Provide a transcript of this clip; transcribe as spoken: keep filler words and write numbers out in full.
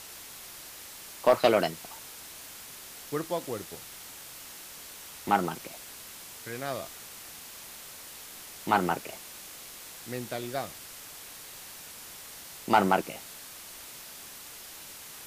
Jorge Lorenzo. Cuerpo a cuerpo. Marc Márquez. Frenada. Marc Márquez. Mentalidad. Marc Márquez.